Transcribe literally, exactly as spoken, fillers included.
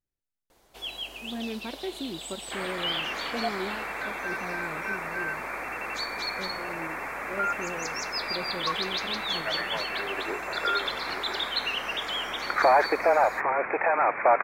Bueno, en parte sí, porque pues no había responsabilidades en la vida. Eh, pues que prefieres una tranquilidad. five to ten up, five to ten up, Fox.